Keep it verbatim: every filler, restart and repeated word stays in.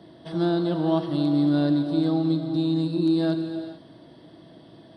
الرحمن الرحيم مالك يوم الدين إياك